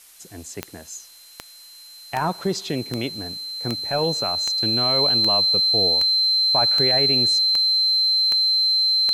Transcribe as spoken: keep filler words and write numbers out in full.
and sickness. Our Christian commitment compels us to know and love the poor by creating